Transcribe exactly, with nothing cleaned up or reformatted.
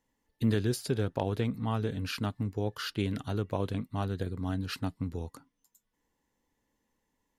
In der Liste der Baudenkmale in Schnackenburg stehen alle Baudenkmale der Gemeinde Schnackenburg.